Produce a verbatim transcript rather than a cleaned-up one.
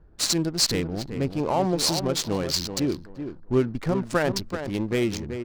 into the stable, making almost as much noise as Duke, who had become frantic with the invasion.